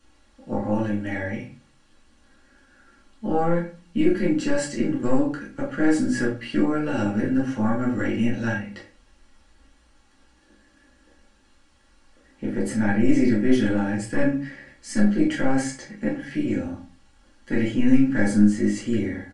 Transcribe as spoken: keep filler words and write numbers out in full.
or Holy Mary. Or you can just invoke a presence of pure love in the form of radiant light. If it's not easy to visualize, then simply trust and feel that a healing presence is here.